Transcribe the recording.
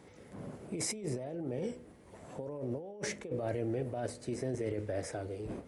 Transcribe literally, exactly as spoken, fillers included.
इसी झैल में होरोनोश के बारे में बात चीज़ें ज़ेरे बहस आ गई।